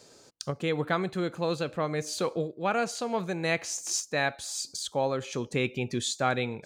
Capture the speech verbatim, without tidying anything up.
Okay, we're coming to a close, I promise. So what are some of the next steps scholars should take into studying